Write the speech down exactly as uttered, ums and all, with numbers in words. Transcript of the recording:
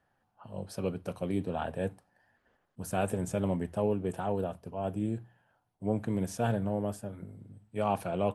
أو بسبب التقاليد والعادات. وساعات الإنسان لما بيطول بيتعود على الطباع دي، وممكن من السهل إن هو مثلا يقع في علاقة